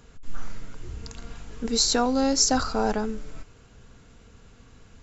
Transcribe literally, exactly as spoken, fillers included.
веселая сахара